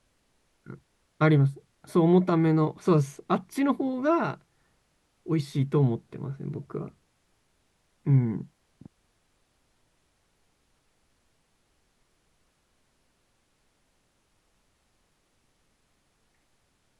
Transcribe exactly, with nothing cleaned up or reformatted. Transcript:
あります。そう、重ための、そうです。あっちの方が美味しいと思ってますね、僕は。うん。